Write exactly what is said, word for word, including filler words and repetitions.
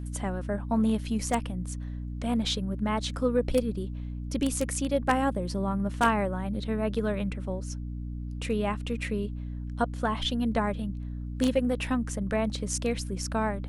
lasts, however, only a few seconds, vanishing with magical rapidity, to be succeeded by others along the fire line at irregular intervals. Tree after tree, up flashing and darting, leaving the trunks and branches scarcely scarred.